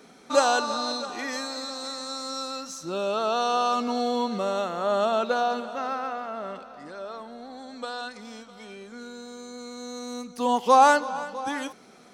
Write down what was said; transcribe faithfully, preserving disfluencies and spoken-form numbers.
الإنسان ما لها يومئذ تحدث